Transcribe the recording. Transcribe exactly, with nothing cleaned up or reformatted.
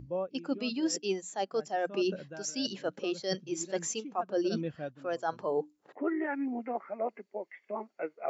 It could be used in psychotherapy to see if a patient is flexing properly, for example.